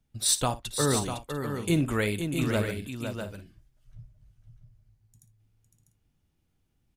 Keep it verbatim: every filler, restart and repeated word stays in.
Stopped early, Stopped early. in grade, in grade eleven. eleven.